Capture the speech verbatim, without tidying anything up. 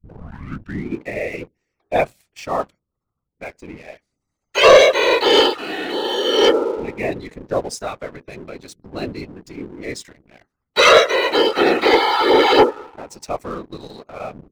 B, A, F sharp, back to the A. And again, you can double stop everything by just blending the D and the A string there. That's a tougher little um,